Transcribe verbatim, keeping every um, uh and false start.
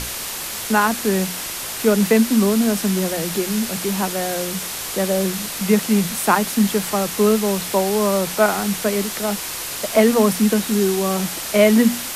snart øh, fjorten femten måneder, som vi har været igennem, og det har været, det har været virkelig sejt, synes jeg, fra både vores borgere, børn, forældre, alle vores idrætsudøvere, alle